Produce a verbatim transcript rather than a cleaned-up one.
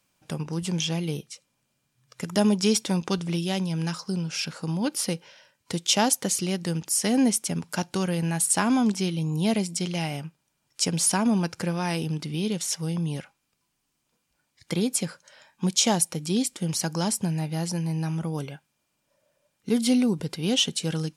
потом будем жалеть. Когда мы действуем под влиянием нахлынувших эмоций, то часто следуем ценностям, которые на самом деле не разделяем, тем самым открывая им двери в свой мир. В-третьих, мы часто действуем согласно навязанной нам роли. Люди любят вешать ярлыки